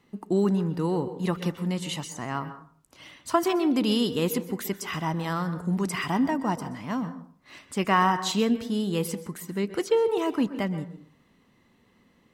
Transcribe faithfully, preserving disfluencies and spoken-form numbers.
오우님도 이렇게 보내주셨어요. 선생님들이 예습 복습 잘하면 공부 잘한다고 하잖아요. 제가 지엠피 예습 복습을 꾸준히 하고 있답니다.